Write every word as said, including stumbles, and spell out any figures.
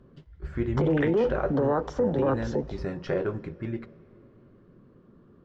Für die Mitgliedstaaten, von denen diese Entscheidung gebilligt